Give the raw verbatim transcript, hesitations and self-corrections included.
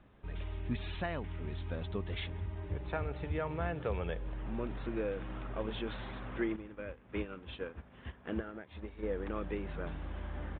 who sailed through his first audition. You're a talented young man, Dominic. Months ago, I was just dreaming about being on the show, and now I'm actually here in Ibiza.